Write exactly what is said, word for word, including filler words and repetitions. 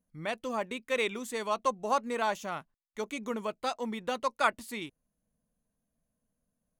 ਮੈਂ ਤੁਹਾਡੀ ਘਰੇਲੂ ਸੇਵਾ ਤੋਂ ਬਹੁਤ ਨਿਰਾਸ਼ ਹਾਂ ਕਿਉਂਕਿ ਗੁਣਵੱਤਾ ਉਮੀਦਾਂ ਤੋਂ ਘੱਟ ਸੀ।